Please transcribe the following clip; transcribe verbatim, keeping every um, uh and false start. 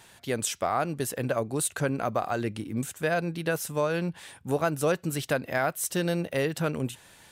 Jens Spahn, bis Ende August können aber alle geimpft werden, die das wollen. Woran sollten sich dann Ärztinnen, Eltern und